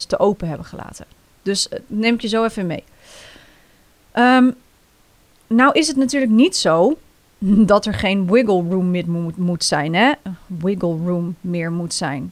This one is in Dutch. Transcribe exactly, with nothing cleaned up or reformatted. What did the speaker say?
te open hebben gelaten. Dus uh, neem ik je zo even mee. Um, nou is het natuurlijk niet zo dat er geen wiggle room meer moet, moet zijn. Hè? Wiggle room meer moet zijn.